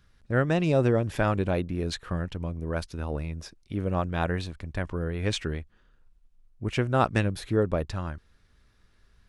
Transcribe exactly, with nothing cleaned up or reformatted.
There are many other unfounded ideas current among the rest of the Hellenes, even on matters of contemporary history, which have not been obscured by time.